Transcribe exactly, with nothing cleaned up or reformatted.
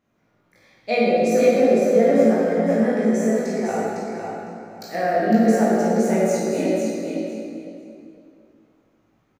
Anyway, so anyway, so there is Magna. Magna is a safety car. Uh, look at how it decides to it.